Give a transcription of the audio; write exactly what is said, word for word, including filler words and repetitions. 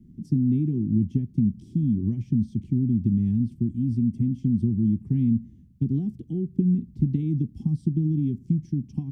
It's in NATO rejecting key Russian security demands for easing tensions over Ukraine, but left open today the possibility of future talks